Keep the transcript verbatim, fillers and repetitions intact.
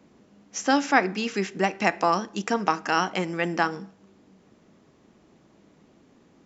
Stir Fried Beef with Black Pepper Ikan Bakar and Rendang